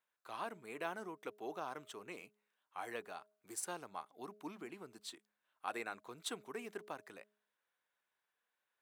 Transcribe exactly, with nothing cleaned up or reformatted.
Car மேடான ரோட்ல போக ஆரம்பிச்சோனே அழகா விசாலமா ஒரு புல்வெளி வந்துச்சு. அதை நான் கொஞ்சம் கூட எதிர்பார்க்கல.